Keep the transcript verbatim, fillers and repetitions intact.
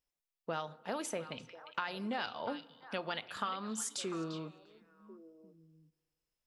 Well, I always say I think. I know that when it comes to